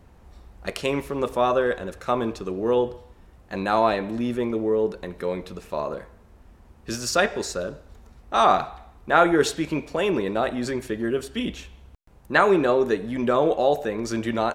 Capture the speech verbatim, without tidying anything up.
I came from the Father and have come into the world, and now I am leaving the world and going to the Father." His disciples said, "Ah, now you are speaking plainly and not using figurative speech. Now we know that you know all things and do not